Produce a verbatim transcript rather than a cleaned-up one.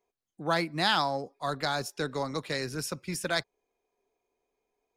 right now are guys they're going, okay, is this a piece that I